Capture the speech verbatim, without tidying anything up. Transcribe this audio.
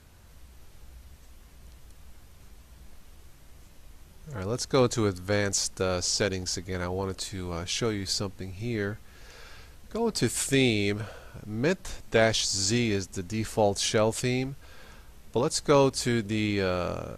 Alright, let's go to advanced uh, settings again. I wanted to uh, show you something here. Go to theme. Mint-Z is the default shell theme, but let's go to the uh,